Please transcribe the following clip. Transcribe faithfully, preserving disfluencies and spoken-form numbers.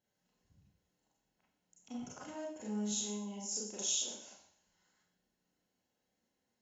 открой приложение супершеф